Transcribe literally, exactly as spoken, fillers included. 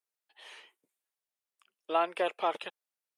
Lan ger parc